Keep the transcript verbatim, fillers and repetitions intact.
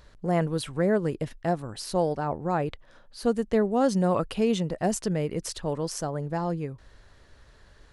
Land was rarely, if ever, sold outright, so that there was no occasion to estimate its total selling value.